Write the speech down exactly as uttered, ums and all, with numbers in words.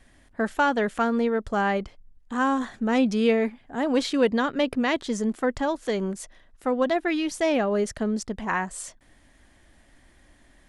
Her father fondly replied, "Ah, my dear, I wish you would not make matches and foretell things, for whatever you say always comes to pass."